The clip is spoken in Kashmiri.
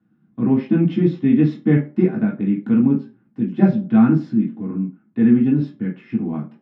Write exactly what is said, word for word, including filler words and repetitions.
روشنن چھِ سٹیجس پٮ۪ٹھ تہِ اداکٲری کٔرمٕژ تہٕ جسٹ ڈانس سۭتۍ کوٚرُن ٹیلی ویژنس پٮ۪ٹھ شروٗعات۔